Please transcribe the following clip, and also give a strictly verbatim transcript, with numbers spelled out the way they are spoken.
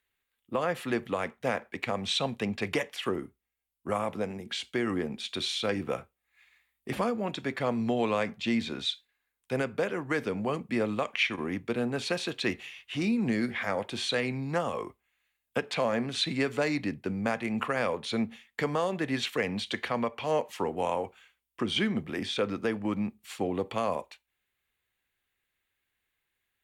Life lived like that becomes something to get through rather than an experience to savor. If I want to become more like Jesus, then a better rhythm won't be a luxury but a necessity. He knew how to say no. At times, he evaded the madding crowds and commanded his friends to come apart for a while, presumably so that they wouldn't fall apart.